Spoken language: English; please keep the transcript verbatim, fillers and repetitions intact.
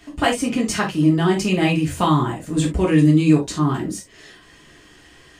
A place in Kentucky in nineteen eighty-five. It was reported in the New York Times.